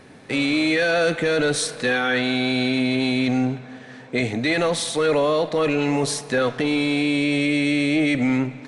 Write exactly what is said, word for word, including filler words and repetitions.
إياك نستعين اهدنا الصراط المستقيم